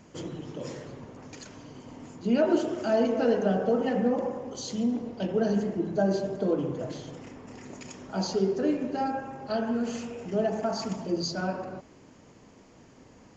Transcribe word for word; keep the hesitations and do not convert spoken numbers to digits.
Llegamos a esta declaratoria no sin algunas dificultades históricas. Hace treinta años no era fácil pensar